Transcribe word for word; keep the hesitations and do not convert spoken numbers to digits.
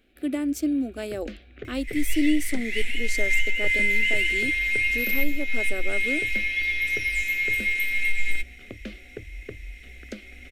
गोदानसिन मुगायाव I T सीनि संगीत रिसार्च एकादेमि बायदि जुथाइ हेफाजाबाबो